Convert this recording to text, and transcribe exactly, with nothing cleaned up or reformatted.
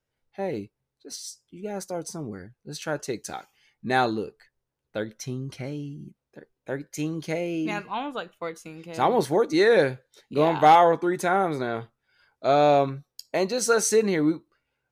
hey, just you gotta start somewhere. Let's try TikTok. Now look, thirteen K, thirteen K. Yeah, it's almost like fourteen K. It's almost fourteen. Yeah, going yeah. viral three times now. Um, and just us sitting here, we